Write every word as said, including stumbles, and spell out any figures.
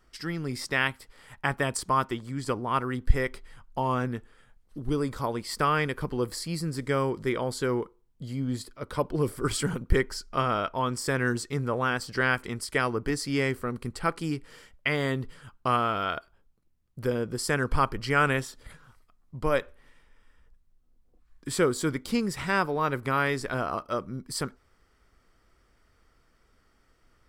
extremely stacked at that spot. They used a lottery pick on Willie Cauley-Stein a couple of seasons ago. They also used a couple of first-round picks uh, on centers in the last draft in Skal Labissiere from Kentucky and uh, the the center Papagiannis. But so so the Kings have a lot of guys, uh, uh, some